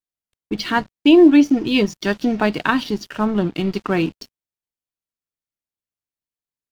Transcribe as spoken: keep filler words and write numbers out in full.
which had seen recent use judging by the ashes crumbling in the grate.